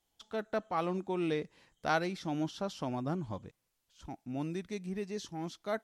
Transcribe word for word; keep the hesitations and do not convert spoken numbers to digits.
সংস্কারটা পালন করলে তার এই সমস্যার সমাধান হবে। মন্দিরকে ঘিরে যে সংস্কার